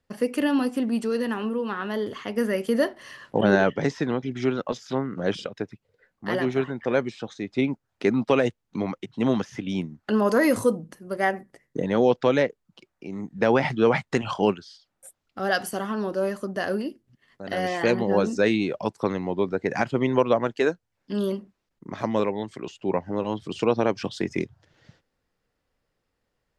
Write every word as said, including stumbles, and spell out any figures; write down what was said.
فكرة مايكل بي جوردن عمره ما عمل حاجة زي كده. و... وانا بحس ان مايكل بي جوردن اصلا، معلش قطعتك، مايكل لا بي جوردن براحتك. طالع بالشخصيتين كأنه طالع مم... اتنين ممثلين. الموضوع يخض بجد. يعني هو طالع ك- إن ده واحد وده واحد تاني خالص. اه لا بصراحة الموضوع يخض قوي. انا مش آه انا فاهم هو كمان. ازاي اتقن الموضوع ده كده. عارفه مين برضه عمل كده؟ مين؟ محمد رمضان في الاسطوره. محمد رمضان في الاسطوره طالع بشخصيتين.